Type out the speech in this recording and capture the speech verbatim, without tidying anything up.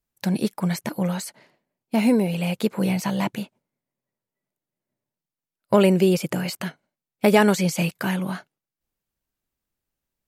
tuon ikkunasta ulos ja hymyilee kipujensa läpi. Olin viisitoista ja janosin seikkailua.